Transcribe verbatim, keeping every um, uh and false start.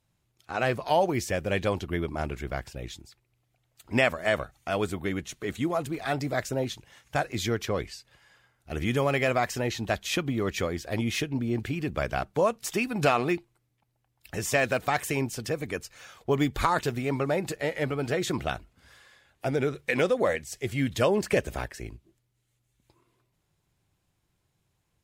And I've always said that I don't agree with mandatory vaccinations. Never, ever. I always agree with, if you want to be anti-vaccination, that is your choice. And if you don't want to get a vaccination, that should be your choice, and you shouldn't be impeded by that. But Stephen Donnelly has said that vaccine certificates will be part of the implement, implementation plan. And then, in other words, if you don't get the vaccine,